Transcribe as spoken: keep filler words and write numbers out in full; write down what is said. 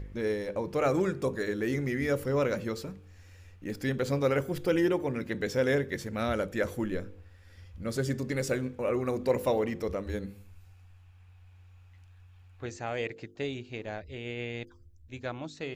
de autor adulto que leí en mi vida fue Vargas Llosa. Y estoy empezando a leer justo el libro con el que empecé a leer, que se llama La tía Julia. No sé si tú tienes algún, algún autor favorito también. Pues a ver, ¿qué te dijera? Eh, digamos,